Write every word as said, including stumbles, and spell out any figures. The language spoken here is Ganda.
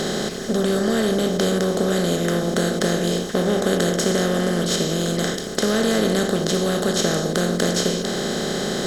Buli omu alina eddembe okuba n'ebyobugagga bye oba okwegattira awamu mu kibiina. Tewali alina kuggyibwako kya bugagga kye.